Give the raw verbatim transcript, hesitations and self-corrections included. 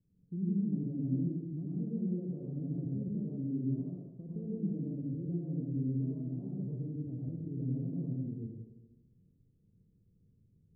ಹಿಂದಿನ ಮನೆಯನ್ನು ಮಧ್ಯ ಹೈದರಾಬಾದಿನ ಬಸೀರ್ಬಾಗ್ನಲ್ಲಿರುವ ಫತೇ ಮೈದಾನದ ಕ್ರೀಡಾಂಗಣದಲ್ಲಿರುವ ಲಾಲ್ ಬಹದ್ದೂರ್ ಶಾಸ್ತ್ರಿ ಕ್ರೀಡಾಂಗಣವಾಗಿತ್ತು.